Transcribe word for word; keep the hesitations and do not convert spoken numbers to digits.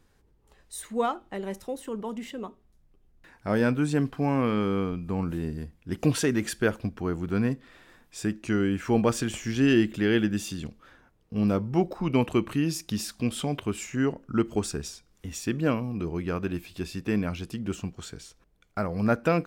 soit elles resteront sur le bord du chemin. Alors il y a un deuxième point euh, dans les, les conseils d'experts qu'on pourrait vous donner, c'est qu'il faut embrasser le sujet et éclairer les décisions. On a beaucoup d'entreprises qui se concentrent sur le process. Et c'est bien hein, de regarder l'efficacité énergétique de son process. Alors on atteint